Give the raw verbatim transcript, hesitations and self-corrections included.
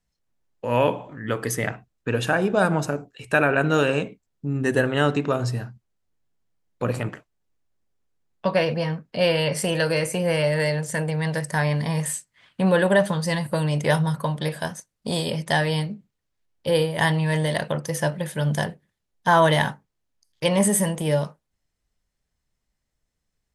o lo que sea. Pero ya ahí vamos a estar hablando de un determinado tipo de ansiedad, por ejemplo. Ok, bien. Eh, sí, lo que decís de- del sentimiento está bien. Es, involucra funciones cognitivas más complejas y está bien eh, a nivel de la corteza prefrontal. Ahora, en ese sentido,